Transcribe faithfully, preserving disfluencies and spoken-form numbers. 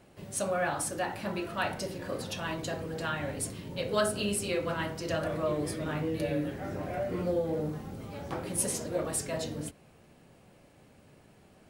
somewhere else, so that can be quite difficult to try and juggle the diaries. It was easier when I did other roles, when I knew more consistently what my schedule was.